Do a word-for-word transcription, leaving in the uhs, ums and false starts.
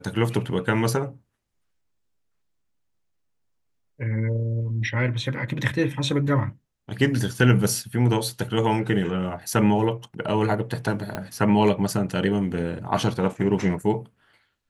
تكلفته بتبقى كام مثلا؟ آه، مش عارف، بس هي اكيد بتختلف حسب الجامعه. اكيد بتختلف، بس في متوسط تكلفة ممكن يبقى حساب مغلق. اول حاجة بتحتاج حساب مغلق مثلا تقريبا ب عشرة آلاف يورو فيما فوق.